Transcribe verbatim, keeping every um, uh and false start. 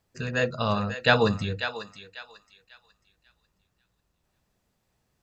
तो लगता है, अ, क्या बोलती है?